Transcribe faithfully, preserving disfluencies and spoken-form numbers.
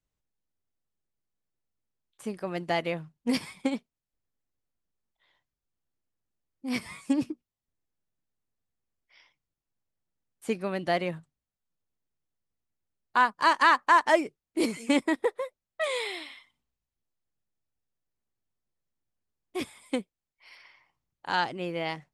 Sin comentario. Sin comentario. Ah, ah, ah, ah, ay. Ah, ni idea.